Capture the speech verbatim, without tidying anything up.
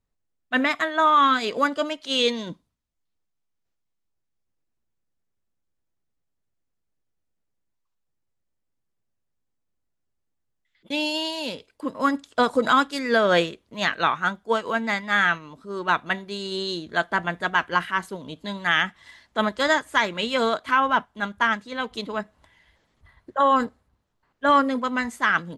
มันไม่อร่อยอ้วนก็ไม่กินนี่คุณอ้วนเออคุณอ้อกินเลยเนี่ยหล่อฮังกล้วยอ้วนแนะนำคือแบบมันดีแล้วแต่มันจะแบบราคาสูงนิดนึงนะแต่มันก็จะใส่ไม่เยอะเท่าแบบน้ำตาลที่เรากินทุกวันโลโลหนึ่งประมาณสามถึง